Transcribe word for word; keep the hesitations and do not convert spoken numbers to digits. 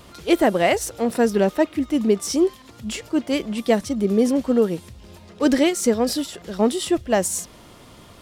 qui est à Brest, en face de la faculté de médecine, du côté du quartier des Maisons Colorées. Audrey s'est rendue sur place.